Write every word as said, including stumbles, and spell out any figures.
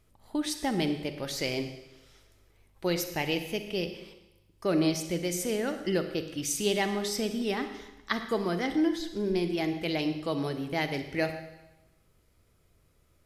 Justamente poseen. Pues parece que con este deseo lo que quisiéramos sería acomodarnos mediante la incomodidad del prójimo.